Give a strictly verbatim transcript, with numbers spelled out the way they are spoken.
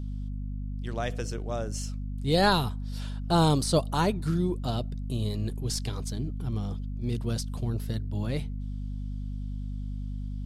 your life as it was. Yeah. Um, so I grew up in Wisconsin. I'm a Midwest corn-fed boy.